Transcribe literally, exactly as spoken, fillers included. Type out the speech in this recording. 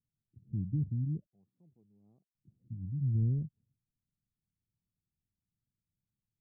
se déroule en chambre noire sous lumière